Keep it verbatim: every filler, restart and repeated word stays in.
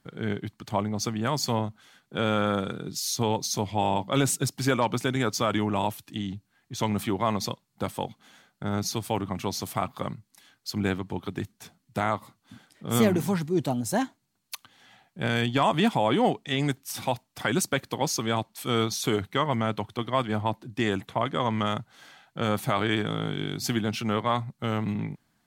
utbetaling og så videre, så, så, så har, eller spesielt arbeidsledighet, så er det jo lavt i, i Sogn og Fjordane, så derfor så får du kanskje også færre som lever på kreditt der. Ser du forskjell på utdannelse? Ja, vi har jo egentlig hatt hele spekteret også. Vi har hatt søkere med doktorgrad, vi har hatt deltagere med ferdig sivilingeniører,